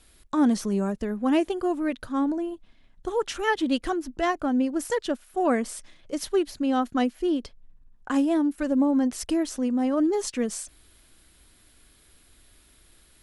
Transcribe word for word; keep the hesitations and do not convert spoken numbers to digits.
Honestly, Arthur, when I think over it calmly, the whole tragedy comes back on me with such a force, it sweeps me off my feet. I am, for the moment, scarcely my own mistress.